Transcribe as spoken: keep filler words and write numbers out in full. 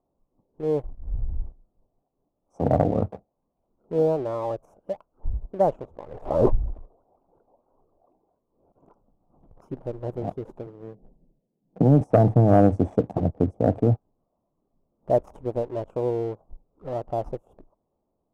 Yeah. It's a lot of work. Yeah, no, it's, yeah, that's just fun, it's fine. See the weather system. Can you explain to me why there's a shit ton of pigs back here? That's to prevent natural uh, passive